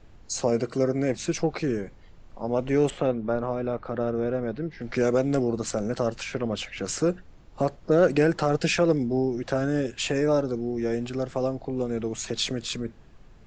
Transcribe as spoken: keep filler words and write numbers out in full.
Saydıklarının hepsi çok iyi. Ama diyorsan ben hala karar veremedim. Çünkü ya ben de burada seninle tartışırım açıkçası. Hatta gel tartışalım. Bu bir tane şey vardı. Bu yayıncılar falan kullanıyordu. Bu seçme